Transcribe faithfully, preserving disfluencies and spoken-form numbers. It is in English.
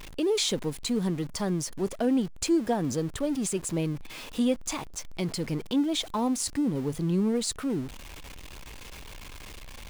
In a ship of two hundred tons with only two guns and twenty-six men, he attacked and took an English armed schooner with numerous crew.